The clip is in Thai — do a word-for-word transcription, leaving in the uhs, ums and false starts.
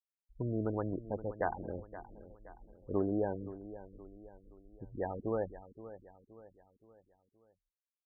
พรุ่งนี้มันวันหยุดราชการเลยรู้หรือยังหยุดยาวด้วย